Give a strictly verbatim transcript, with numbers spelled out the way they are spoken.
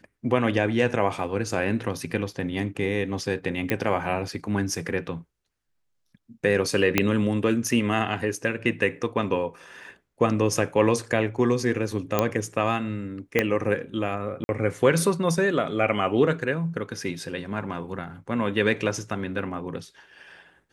Bueno, ya había trabajadores adentro, así que los tenían que, no sé, tenían que trabajar así como en secreto. Pero se le vino el mundo encima a este arquitecto cuando, cuando sacó los cálculos y resultaba que estaban, que los, re- la- los refuerzos, no sé, la, la armadura, creo, creo que sí, se le llama armadura. Bueno, llevé clases también de armaduras.